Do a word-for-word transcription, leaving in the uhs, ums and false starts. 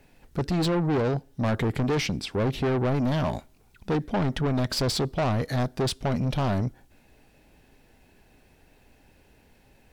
But these are real market conditions, right here, right now. They point to an excess supply at this point in time,